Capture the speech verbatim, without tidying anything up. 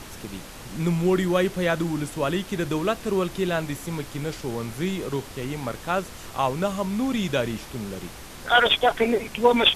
نوموړي وایي په یادو ولسوالۍ کې د دولت تر ولکې لاندې سیمه کې نه ښوونځی، روغتیایي مرکز او نه هم نورې ادارې شتون لري.